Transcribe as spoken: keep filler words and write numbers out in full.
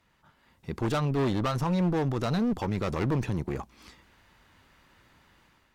보장도 일반 성인보험보다는 범위가 넓은 편이고요.